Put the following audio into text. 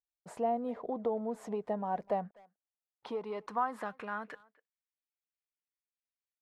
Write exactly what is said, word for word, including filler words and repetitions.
zaposlenih v domu Svete Marte, kjer je tvoj zaklad